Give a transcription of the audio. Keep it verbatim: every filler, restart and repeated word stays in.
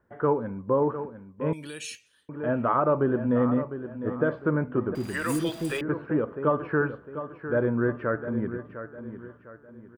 echo in both English and Arabi Lebanese, a testament to the beautiful tapestry of cultures that enrich our community.